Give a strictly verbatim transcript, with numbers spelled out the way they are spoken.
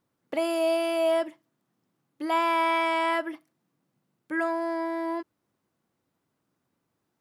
Blab, blab, bloom.